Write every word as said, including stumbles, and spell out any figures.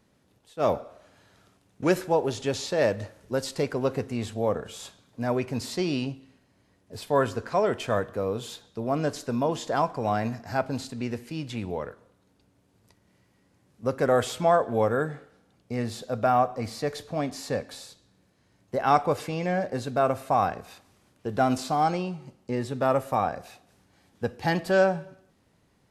So, with what was just said, let's take a look at these waters. Now we can see, as far as the color chart goes, the one that's the most alkaline happens to be the Fiji water. Look at our smart water is about a six point six. The Aquafina is about a five. The Dasani is about a five. The Penta